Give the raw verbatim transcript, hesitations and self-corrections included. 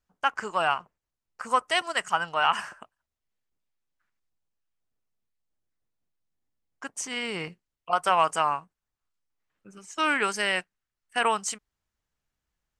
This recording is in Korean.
딱 그거야. 그거 때문에 가는 거야. 그치? 맞아, 맞아. 그래서 술 요새 새로운 취미.